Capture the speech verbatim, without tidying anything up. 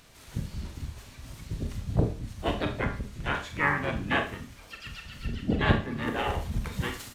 Not scared of nothing. Nothing at all.